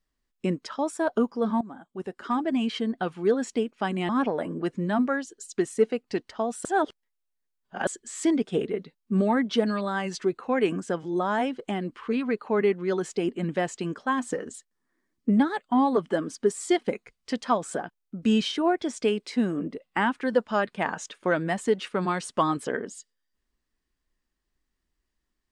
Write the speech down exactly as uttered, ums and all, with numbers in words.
In Tulsa, Oklahoma, with a combination of real estate finance modeling with numbers specific to Tulsa, us syndicated more generalized recordings of live and pre-recorded real estate investing classes, not all of them specific to Tulsa. Be sure to stay tuned after the podcast for a message from our sponsors.